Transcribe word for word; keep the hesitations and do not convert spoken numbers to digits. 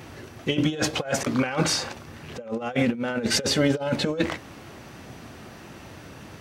A B S plastic mounts that allow you to mount accessories onto it.